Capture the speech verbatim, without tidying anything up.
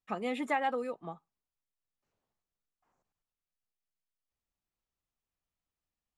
场电视家家都有吗？